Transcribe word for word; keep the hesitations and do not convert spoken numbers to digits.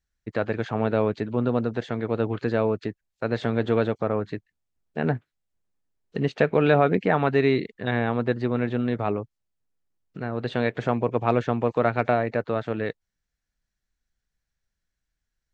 তাদেরকে সময় দেওয়া উচিত, বন্ধু বান্ধবদের সঙ্গে কোথাও ঘুরতে যাওয়া উচিত, তাদের সঙ্গে যোগাযোগ করা উচিত, তাই না? জিনিসটা করলে হবে কি আমাদেরই আহ, আমাদের জীবনের জন্যই ভালো। না, ওদের সঙ্গে একটা সম্পর্ক, ভালো সম্পর্ক রাখাটা এটা তো আসলে